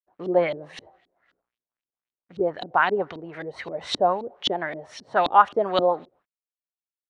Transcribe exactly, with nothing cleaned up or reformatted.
lived with a body of believers who are so generous. So often we'll